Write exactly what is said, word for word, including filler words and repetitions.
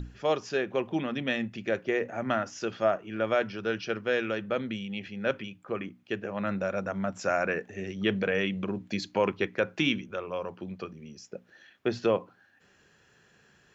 Forse qualcuno dimentica che Hamas fa il lavaggio del cervello ai bambini fin da piccoli che devono andare ad ammazzare eh, gli ebrei brutti, sporchi e cattivi dal loro punto di vista. Questo